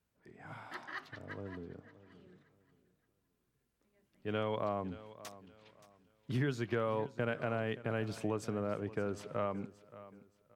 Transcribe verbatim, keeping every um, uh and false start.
Yeah. Hallelujah. You know, um, years ago, and I and I and I just listened to that because um,